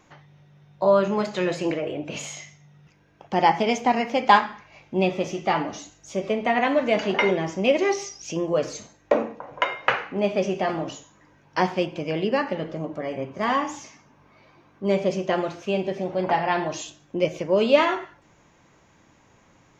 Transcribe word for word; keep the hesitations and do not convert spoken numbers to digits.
Os muestro los ingredientes. Para hacer esta receta necesitamos setenta gramos de aceitunas negras sin hueso. Necesitamos aceite de oliva, que lo tengo por ahí detrás. Necesitamos ciento cincuenta gramos de cebolla,